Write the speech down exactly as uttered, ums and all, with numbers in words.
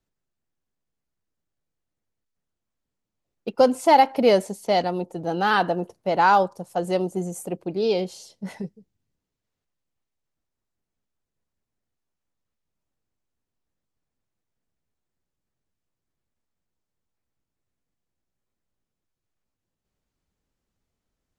E quando você era criança, você era muito danada, muito peralta, fazíamos as estripulias?